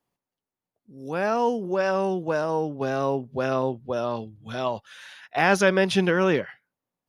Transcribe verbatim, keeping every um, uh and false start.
Well, well, well, well, well, well, well. As I mentioned earlier,